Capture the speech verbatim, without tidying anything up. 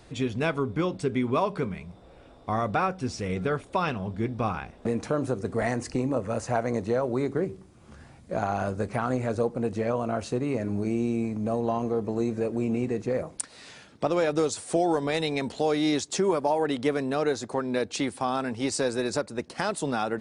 which is never built to be welcoming, are about to say their final goodbye. In terms of the grand scheme of us having a jail, we agree. Uh, the county has opened a jail in our city, and we no longer believe that we need a jail. By the way, of those four remaining employees, two have already given notice, according to Chief Hahn, and he says that it's up to the council now to